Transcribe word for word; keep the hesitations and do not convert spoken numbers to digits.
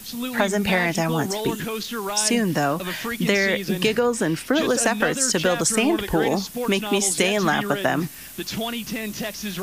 present parent I want to be. Soon, though, their giggles and fruitless efforts to build a sand pool make me stay and laugh with them. The twenty ten Texas